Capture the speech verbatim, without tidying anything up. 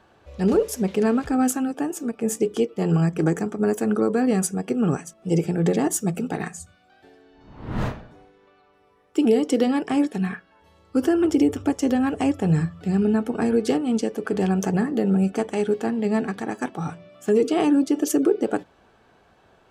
Namun, semakin lama kawasan hutan semakin sedikit dan mengakibatkan pemanasan global yang semakin meluas, menjadikan udara semakin panas. tiga. Cadangan air tanah. Hutan menjadi tempat cadangan air tanah dengan menampung air hujan yang jatuh ke dalam tanah dan mengikat air hutan dengan akar-akar pohon. Selanjutnya, air hujan tersebut dapat